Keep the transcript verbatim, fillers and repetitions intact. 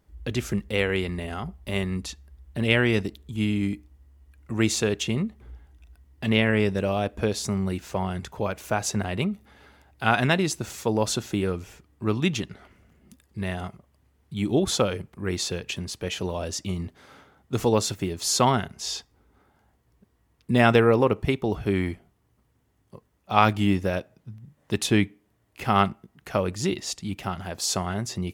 a different area now, and an area that you research in, an area that I personally find quite fascinating, uh, and that is the philosophy of religion. Now, you also research and specialise in the philosophy of science. Now, there are a lot of people who argue that the two can't coexist. You can't have science and you